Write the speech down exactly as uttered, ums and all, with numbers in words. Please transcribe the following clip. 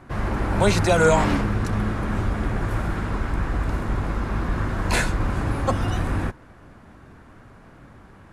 Moi, j'étais à l'heure.